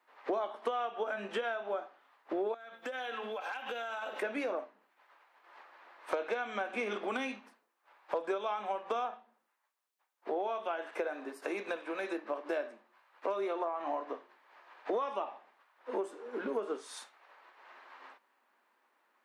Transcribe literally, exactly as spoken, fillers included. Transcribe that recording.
وأقطاب وأنجاب وأبدال وحاجة كبيرة. فقام ما جه الجنيد رضي الله عنه وارضاه ووضع الكلام ده، سيدنا الجنيد البغدادي رضي الله عنه وارضاه وضع الأسس